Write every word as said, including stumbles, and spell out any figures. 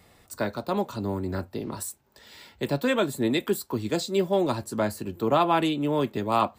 使い方も可能になっています。え例えばですね、ネクスコ東日本が発売するドラ割においては、